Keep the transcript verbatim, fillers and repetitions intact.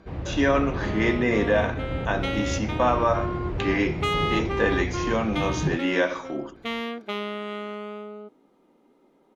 La elección genera anticipaba que esta elección no sería justa.